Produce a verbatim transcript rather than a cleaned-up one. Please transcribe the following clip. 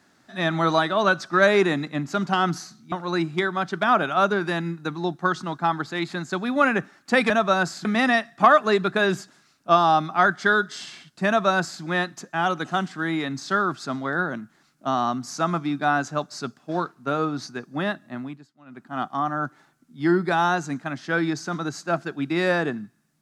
And we're like, oh, that's great. And, and sometimes you don't really hear much about it other than the little personal conversation. So we wanted to take one of us a minute, partly because um, our church, ten of us went out of the country and served somewhere. And um, some of you guys helped support those that went. And we just wanted to kind of honor you guys and kind of show you some of the stuff that we did. And